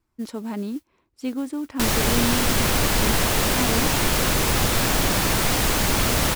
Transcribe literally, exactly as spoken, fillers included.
सभानि जिगुजौ थामजिब्रैनि